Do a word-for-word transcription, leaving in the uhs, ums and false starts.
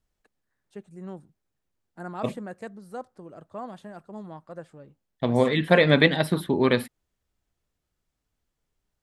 شركه لينوفو. انا ما طب اعرفش الماركات بالظبط والارقام عشان ارقامهم معقده شويه، طب هو بس ايه الفرق ما بين اسوس واورس؟